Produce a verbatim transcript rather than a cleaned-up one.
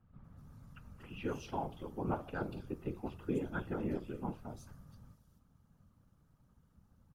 Plusieurs centres remarquables ont été construits à l'intérieur de l'enceinte.